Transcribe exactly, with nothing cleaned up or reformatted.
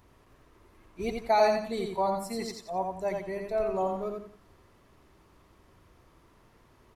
It currently consists of the Greater London